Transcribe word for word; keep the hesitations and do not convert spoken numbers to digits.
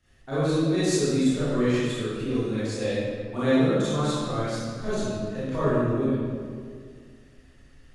I was in the midst of these preparations for appeal the next day when I learned to my surprise the President had pardoned the women.